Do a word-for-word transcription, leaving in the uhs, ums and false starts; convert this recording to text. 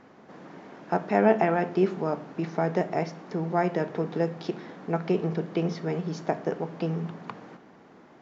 a parent and relatives were befuddled as to why the toddler kept knocking into things when he started walking